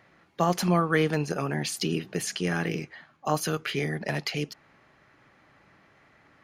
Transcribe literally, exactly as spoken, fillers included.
Baltimore Ravens owner Steve Bisciotti also appeared in a taped